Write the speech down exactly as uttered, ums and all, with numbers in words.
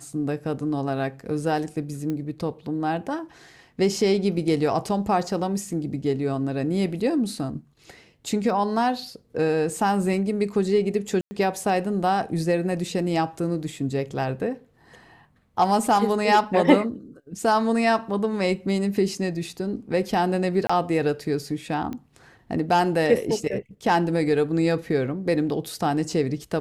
aslında kadın olarak özellikle bizim gibi toplumlarda ve şey gibi geliyor, atom parçalamışsın gibi geliyor onlara. Niye biliyor musun? Çünkü onlar e, sen zengin bir kocaya gidip çocuk yapsaydın da üzerine düşeni yaptığını düşüneceklerdi. Ama sen bunu Kesinlikle. yapmadın. Sen bunu yapmadın ve ekmeğinin peşine düştün ve kendine bir ad yaratıyorsun şu an. Hani ben de Kesinlikle. işte kendime göre bunu yapıyorum. Benim de otuz tane çeviri kitap